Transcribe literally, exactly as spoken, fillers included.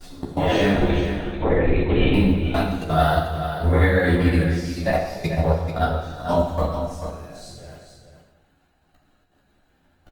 Where